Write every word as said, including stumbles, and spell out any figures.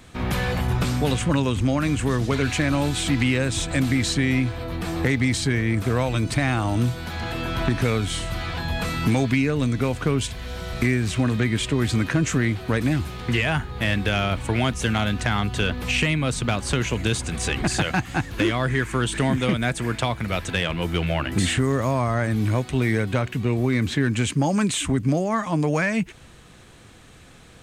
Well, it's one of those mornings where Weather Channel, C B S, N B C, A B C, they're all in town because Mobile and the Gulf Coast is one of the biggest stories in the country right now. Yeah, and uh, for once, they're not in town to shame us about social distancing. So they are here for a storm, though, and that's what we're talking about today on Mobile Mornings. We sure are, and hopefully uh, Doctor Bill Williams here in just moments with more on the way.